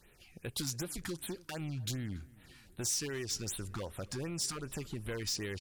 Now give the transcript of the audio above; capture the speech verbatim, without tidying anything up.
It was difficult to undo the seriousness of golf. I then started taking it very seriously.